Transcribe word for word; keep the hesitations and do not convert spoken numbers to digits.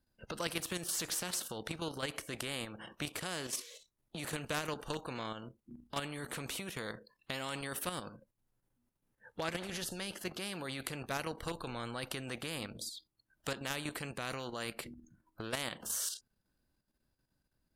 But, like, it's been successful. People like the game because you can battle Pokemon on your computer and on your phone. Why don't you just make the game where you can battle Pokemon like in the games? But now you can battle, like, Lance